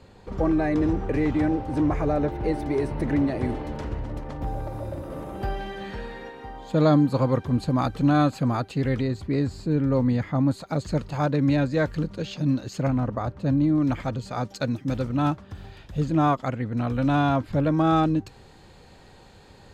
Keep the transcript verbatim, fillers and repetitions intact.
أونلاين راديون زم حلالف إس بي إس تقرنيا إيو سلام زغبركم سمعتنا سمعتي راديو إس بي إس لومي حامس عصرت حدا ميازيا كلت أشحن عسران أربعة نيو نحد ساعات سنح مدبنا حزنا قربنا لنا فلما نت